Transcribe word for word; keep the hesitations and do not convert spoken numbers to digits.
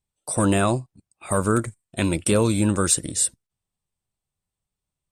Cornell, Harvard, and McGill universities.